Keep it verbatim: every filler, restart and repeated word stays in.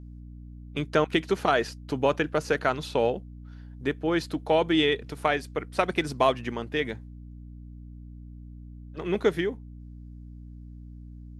Então, o que que tu faz? Tu bota ele pra secar no sol, depois tu cobre, tu faz, sabe aqueles balde de manteiga? N- Nunca viu?